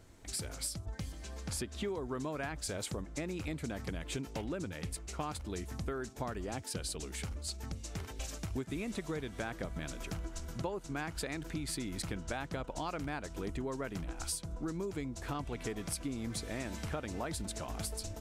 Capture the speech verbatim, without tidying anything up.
Access. Secure remote access from any internet connection eliminates costly third-party access solutions. With the Integrated Backup Manager, both Macs and P Cs can back up automatically to a ready N A S, removing complicated schemes and cutting license costs.